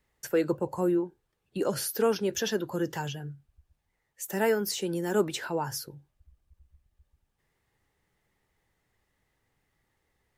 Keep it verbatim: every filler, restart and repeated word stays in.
swojego pokoju i ostrożnie przeszedł korytarzem, starając się nie narobić hałasu.